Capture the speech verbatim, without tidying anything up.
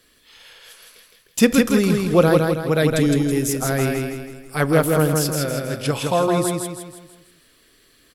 Typically, Typically what, what, I, what I do is I, I reference uh, Johari's